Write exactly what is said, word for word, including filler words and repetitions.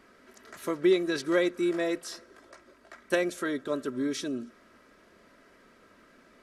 for being this great teammate. Thanks for your contribution.